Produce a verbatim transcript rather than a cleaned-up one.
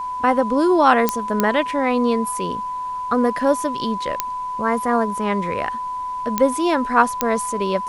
By the blue waters of the Mediterranean Sea, on the coast of Egypt, lies Alexandria, a busy and prosperous city of